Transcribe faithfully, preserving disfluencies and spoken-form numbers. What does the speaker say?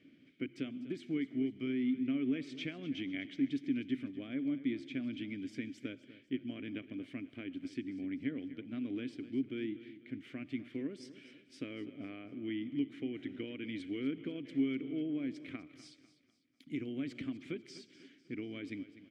But um, this week will be no less challenging, actually, just in a different way. It won't be as challenging in the sense that it might end up on the front page of the Sydney Morning Herald, but nonetheless it will be confronting for us. So uh, we look forward to God and his word. God's word always cuts. It always comforts. It always